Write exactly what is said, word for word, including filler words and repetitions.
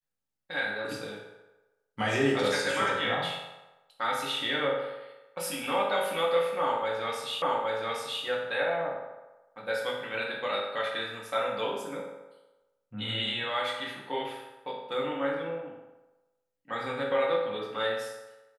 É, deve ser. Mas e aí, tu Acho que até assistiu mais até o final? adiante. Ah, assisti, eu- assim, não até o final, até o final, mas eu assisti, não, mas eu assisti até a, a décima primeira temporada, porque eu acho que eles lançaram doze, né? E Uhum. eu acho que ficou faltando mais um, mais uma temporada ou duas, mas.